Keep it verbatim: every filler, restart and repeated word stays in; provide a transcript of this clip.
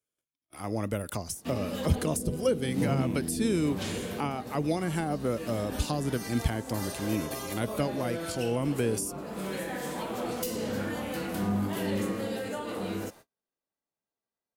I want a better cost uh, cost of living, uh, but two, uh, I want to have a, a positive impact on the community. And I felt like Columbus